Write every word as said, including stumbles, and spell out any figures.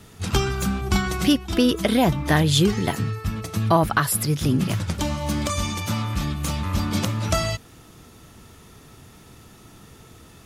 Pippi räddar julen av Astrid Lindgren.